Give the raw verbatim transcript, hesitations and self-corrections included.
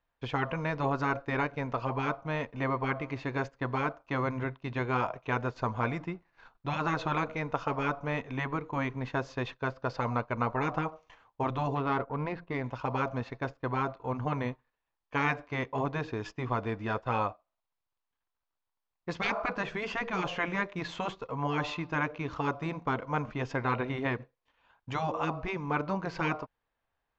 तो शॉर्टन ने दो हज़ार तेरह के इंतखाबात में लेबर पार्टी की शिकस्त के बाद केविन रुड की जगह क़यादत संभाली थी। दो हज़ार सोलह के इंतखाबात में लेबर को एक नशस्त से शिकस्त का सामना करना पड़ा था और दो हज़ार उन्नीस के इंतखाबात में शिकस्त के बाद उन्होंने कायद के ओहदे से इस्तीफ़ा दे दिया था। इस बात पर तशवीश है कि ऑस्ट्रेलिया की सुस्त मुआशी तरक्की ख़वातीन पर मनफी असर डाल रही है, जो अब भी मर्दों के साथ